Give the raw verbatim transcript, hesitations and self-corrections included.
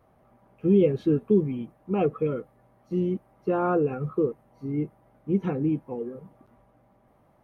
主演是杜比·麦奎尔、基·加兰赫及妮坦利·保文。